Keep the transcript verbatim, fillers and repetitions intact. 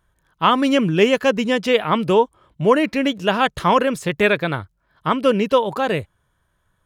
ᱟᱢ ᱤᱧᱮᱢ ᱞᱟᱹᱭ ᱟᱠᱟᱫᱤᱧᱟᱹ ᱡᱮ ᱟᱢ ᱫᱚ ᱢᱚᱬᱮ ᱴᱤᱲᱤᱡ ᱞᱟᱦᱟ ᱴᱷᱟᱶ ᱨᱮᱢ ᱥᱮᱴᱮᱨ ᱟᱠᱟᱱᱟ ᱾ ᱟᱢ ᱫᱚ ᱱᱤᱛᱚᱜ ᱚᱠᱟᱨᱮ ?